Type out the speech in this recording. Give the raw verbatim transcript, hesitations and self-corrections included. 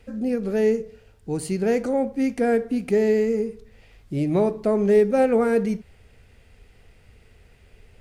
Tenir Dré, aussi Dré qu'on pique un piquet, ils m'ont emmené ben loin dit.